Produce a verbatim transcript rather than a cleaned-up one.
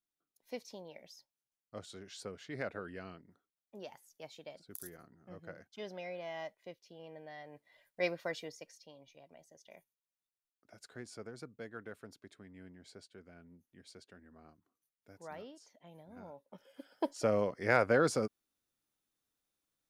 fifteen years. Oh, so, so she had her young. Yes. Yes, she did. Super young. Mm-hmm. Okay. She was married at fifteen, and then right before she was sixteen, she had my sister. That's crazy. So there's a bigger difference between you and your sister than your sister and your mom. That's right. Nuts. I know. Yeah. So yeah, there's a